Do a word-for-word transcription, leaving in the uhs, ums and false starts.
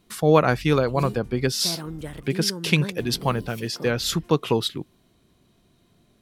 Forward, I feel like one of their biggest biggest kink at this point in time is they are super close loop.